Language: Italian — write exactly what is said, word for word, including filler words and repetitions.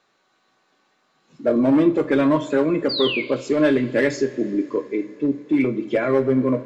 Dal momento che la nostra unica preoccupazione è l'interesse pubblico e tutti, lo dichiaro, vengono